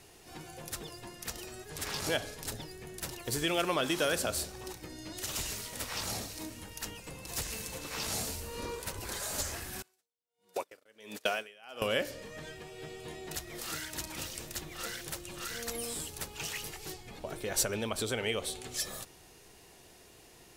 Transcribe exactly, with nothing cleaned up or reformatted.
Mira, ese tiene un arma maldita de esas. Buah, qué reventada le he dado, ¿eh? Buah, es que ya salen demasiados enemigos.